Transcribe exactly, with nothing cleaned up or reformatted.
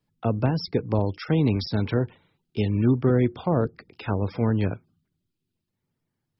a basketball training center in Newbury Park, California.